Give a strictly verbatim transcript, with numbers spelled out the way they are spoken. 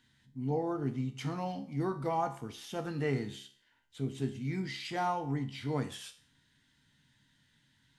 Lord, or the eternal, your God, for seven days. So it says, you shall rejoice.